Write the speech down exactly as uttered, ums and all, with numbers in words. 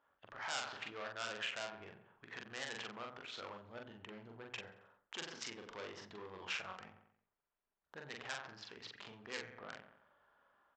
And perhaps if you are not extravagant, we could manage a month or so in London during the winter, just to see the plays and do a little shopping." Then the captain's face became very bright.